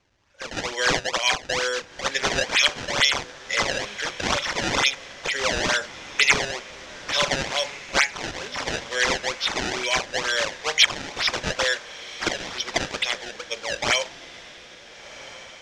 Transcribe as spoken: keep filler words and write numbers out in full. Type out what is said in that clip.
when we're able to offer individual counseling and group counseling through our video telehealth practices, and we're able to offer workshops and other